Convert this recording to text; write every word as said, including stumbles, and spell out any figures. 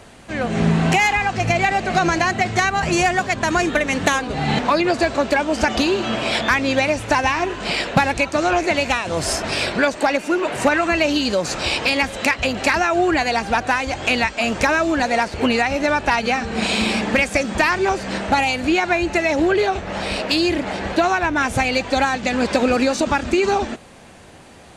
¿Qué era lo que quería nuestro comandante Chavo? Y es lo que estamos implementando. Hoy nos encontramos aquí a nivel estatal para que todos los delegados, los cuales fuimos, fueron elegidos en, las, en cada una de las batallas, en, la, en cada una de las unidades de batalla, presentarlos para el día veinte de julio, ir toda la masa electoral de nuestro glorioso partido